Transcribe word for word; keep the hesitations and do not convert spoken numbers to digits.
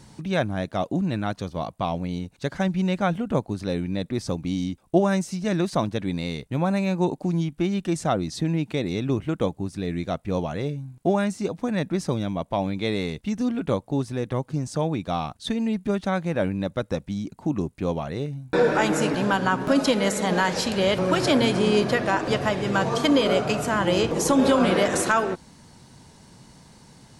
ဒုတိယနာယကဦးနှင်နာကျော်စွာအပါအဝင်ရခိုင်ပြည်နယ်ကလွှတ်တော်ကိုယ်စားလှယ်တွေနဲ့တွေ့ဆုံပြီး အို အိုင် စီ ရဲ့လှုပ်ဆောင်ချက်တွေနဲ့မြန်မာနိုင်ငံကိုအကူအညီပေးရေးကိစ္စတွေဆွေးနွေးခဲ့တယ်လို့လွှတ်တော်ကိုယ်စားလှယ်တွေကပြောပါတယ်။ အို အိုင် စီ အဖွဲ့နဲ့တွေ့ဆုံရမှာပါဝင်ခဲ့တဲ့ပြည်သူ့လွှတ်တော်ကိုယ်စားလှယ်ဒေါ်ခင်စောဝေကဆွေးနွေးပြောကြားခဲ့တာတွေနဲ့ပတ်သက်ပြီးအခုလိုပြောပါတယ်။ အို အိုင် စီ ဒီမှာလာဖွင့်ချင်တဲ့ဆန္ဒရှိတယ်ဖွင့်ချင်တဲ့ရည်ရည်ချက်ကရခိုင်ပြည်မှာဖြစ်နေတဲ့ကိစ္စတွေဆုံးရှုံးနေတဲ့အဆောက်